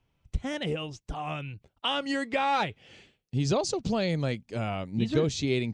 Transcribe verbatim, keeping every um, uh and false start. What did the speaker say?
Tannehill's done. I'm your guy. He's also playing like uh, negotiating